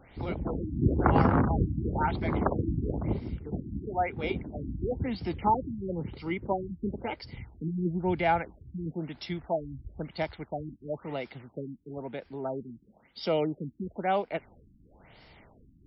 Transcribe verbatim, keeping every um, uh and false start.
put aspect lightweight. This is the top one of three prong Sympatex, and then you go down it into two prong Sympatex, which I also like because it's a little bit lighter. So you can put it out at